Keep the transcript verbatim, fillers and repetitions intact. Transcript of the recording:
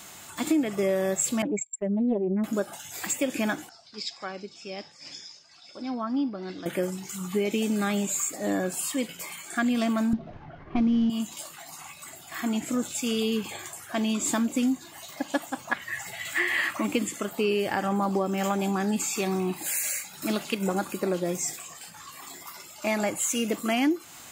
I think that the smell is familiar enough, but I still cannot describe it yet. Pokoknya wangi banget, like a very nice uh, sweet honey lemon, honey, honey fruity, honey something. Mungkin seperti aroma buah melon yang manis yang nyelekit banget gitu loh guys. And let's see the plant.